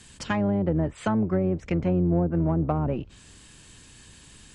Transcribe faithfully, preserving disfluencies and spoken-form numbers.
Thailand, and that some graves contain more than one body.